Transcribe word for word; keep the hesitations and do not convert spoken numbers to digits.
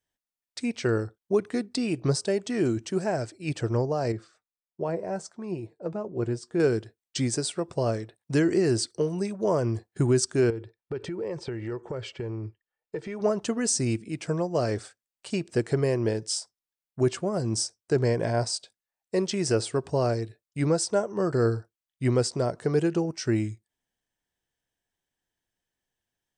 Teacher, what good deed must I do to have eternal life? Why ask me about what is good? Jesus replied, There is only one who is good. But to answer your question, if you want to receive eternal life, keep the commandments. Which ones? The man asked. And Jesus replied, You must not murder. You must not commit adultery.